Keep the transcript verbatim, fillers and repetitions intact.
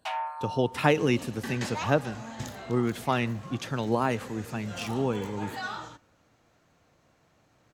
to hold tightly to the things of heaven, where we would find eternal life, where we find joy, where we